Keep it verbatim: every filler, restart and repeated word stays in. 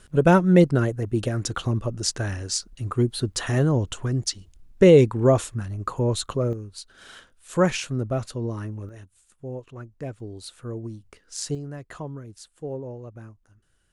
But about midnight they began to clump up the stairs, in groups of ten or twenty. Big, rough men in coarse clothes, fresh from the battle line where they had fought like devils for a week, seeing their comrades fall all about them.